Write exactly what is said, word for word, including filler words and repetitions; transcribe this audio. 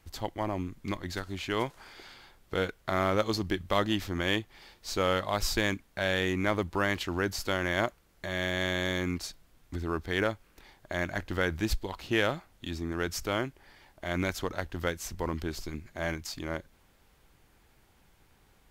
the top one, I'm not exactly sure, but uh, that was a bit buggy for me. So I sent a, another branch of redstone out and with a repeater and activated this block here using the redstone, and that's what activates the bottom piston. And it's, you know,